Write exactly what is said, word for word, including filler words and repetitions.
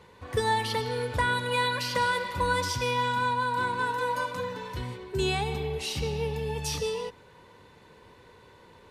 歌声荡漾山坡下，年时